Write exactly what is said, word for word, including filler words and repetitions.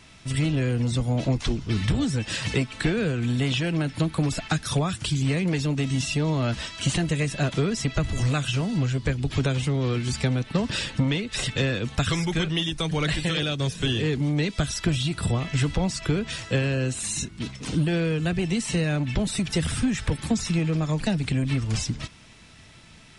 avril, nous aurons en tout douze, et que les jeunes maintenant commencent à croire qu'il y a une maison d'édition euh, qui s'intéresse à eux. C'est pas pour l'argent. Moi, je perds beaucoup d'argent euh, jusqu'à maintenant, mais euh, parce comme beaucoup que, de militants pour la culture et l'art dans ce pays. Mais parce que j'y crois. Je pense que euh, le la B D c'est un bon subterfuge pour concilier le marocain avec le livre aussi.